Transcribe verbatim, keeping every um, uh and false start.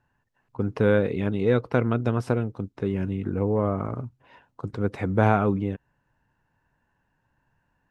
كنت يعني ايه اكتر مادة مثلا كنت يعني اللي هو كنت بتحبها أوي يعني؟